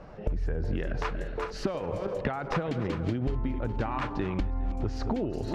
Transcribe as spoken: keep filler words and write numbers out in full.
He says yes. So God tells me we will be adopting the schools.